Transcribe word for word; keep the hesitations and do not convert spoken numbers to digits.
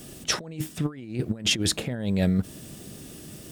twenty-three when she was carrying him.